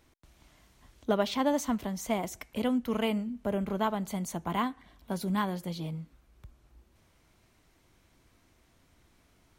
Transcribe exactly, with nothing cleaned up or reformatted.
La baixada de Sant Francesc era un torrent per on rodaven sense parar les onades de gent.